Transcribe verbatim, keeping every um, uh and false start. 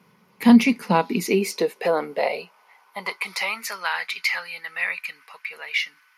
Country Club is east of Pelham Bay, and it contains a large Italian-American population.